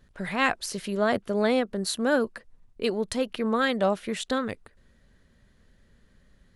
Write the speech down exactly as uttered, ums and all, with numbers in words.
Perhaps if you light the lamp and smoke, it will take your mind off your stomach.